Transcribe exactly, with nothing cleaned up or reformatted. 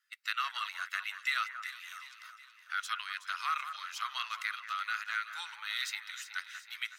Sitten Amalia-tädin teatterilta. Hän sanoi, että harvoin samalla kertaa nähdään kolme esitystä, nimittäin